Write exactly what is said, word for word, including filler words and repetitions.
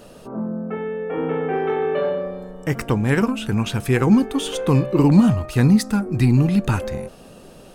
Εκ το μέρος ενός αφιερώματος στον Ρουμάνο πιανίστα Ντίνου Λιπάτη.